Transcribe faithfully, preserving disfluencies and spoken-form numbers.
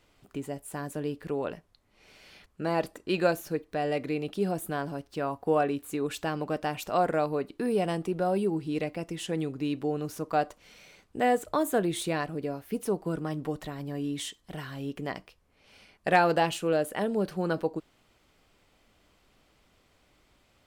százalékról. Mert igaz, hogy Pellegrini kihasználhatja a koalíciós támogatást arra, hogy ő jelenti be a jó híreket és a nyugdíjbónuszokat, de ez azzal is jár, hogy a Fico kormány botrányai is ráégnek. Ráadásul az elmúlt hónapok